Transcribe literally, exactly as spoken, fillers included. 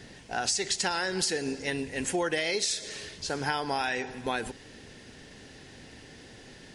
uh, six times in, in, in four days. Somehow my my